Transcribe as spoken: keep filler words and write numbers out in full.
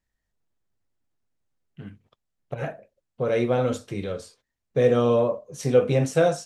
Mm. Para- Por ahí van los tiros. Pero si lo piensas,